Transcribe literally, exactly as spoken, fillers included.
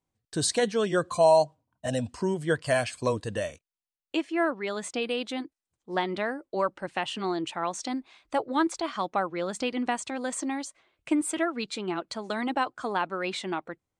to schedule your call and improve your cash flow today. If you're a real estate agent, lender, or professional in Charleston that wants to help our real estate investor listeners, consider reaching out to learn about collaboration opportunities.